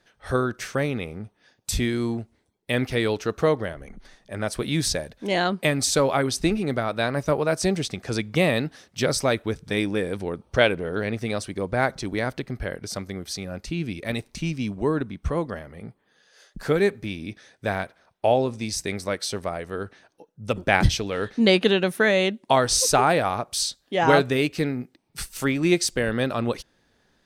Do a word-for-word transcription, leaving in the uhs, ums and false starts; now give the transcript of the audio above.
her training to M K Ultra programming. And that's what you said. Yeah. And so I was thinking about that and I thought, well, that's interesting. Because again, just like with They Live or Predator or anything else we go back to, we have to compare it to something we've seen on T V. And if T V were to be programming, could it be that all of these things like Survivor, The Bachelor, Naked and Afraid are psyops yeah. where they can freely experiment on what